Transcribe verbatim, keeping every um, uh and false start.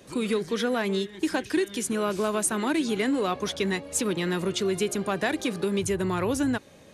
елку желаний. Их открытки сняла глава Самары Елена Лапушкина. Сегодня она вручила детям подарки в доме Деда Мороза на